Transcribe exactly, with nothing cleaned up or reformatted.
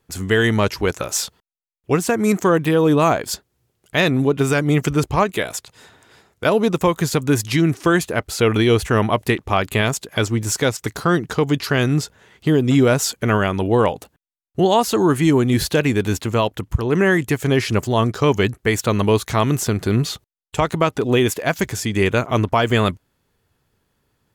It's very much with us. What does that mean for our daily lives? And what does that mean for this podcast? That will be the focus of this June first episode of the Osterholm Update podcast as we discuss the current COVID trends here in the U S and around the world. We'll also review a new study that has developed a preliminary definition of long COVID based on the most common symptoms, talk about the latest efficacy data on the bivalent